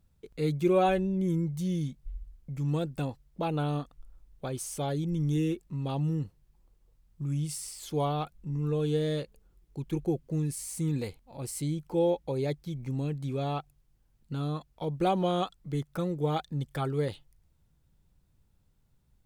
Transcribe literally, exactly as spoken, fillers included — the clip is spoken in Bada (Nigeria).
Ejroanindi jumadan kpana waisayiningye mamu luisua nuloye kuturukokunsinlẹ̀ ọ̀sìyíkọ́ ọ̀yákijumadiwa na ọ̀blama bekangwa nikalue.